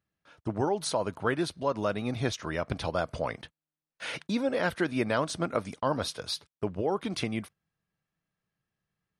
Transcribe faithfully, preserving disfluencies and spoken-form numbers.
The world saw the greatest bloodletting in history up until that point. Even after the announcement of the armistice, the war continued